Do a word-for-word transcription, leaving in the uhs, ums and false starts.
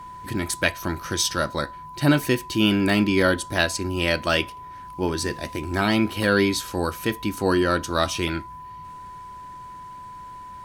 you can expect from Chris Streveler. ten of fifteen, ninety yards passing. He had like, what was it? I think nine carries for fifty-four yards rushing.